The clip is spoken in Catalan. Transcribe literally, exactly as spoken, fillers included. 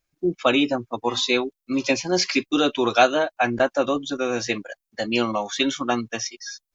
Conferit en favor seu mitjançant escriptura atorgada en data dotze de desembre de mil nou-cents noranta-sis.